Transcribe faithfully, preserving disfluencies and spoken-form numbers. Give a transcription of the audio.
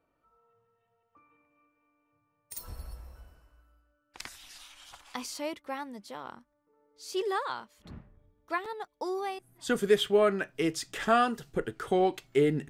I showed Gran the jar. She laughed. Gran always... So for this one, it's can't put the cork in